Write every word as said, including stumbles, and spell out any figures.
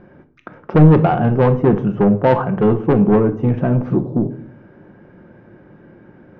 专业版安装介质中包含着众多的金山字库。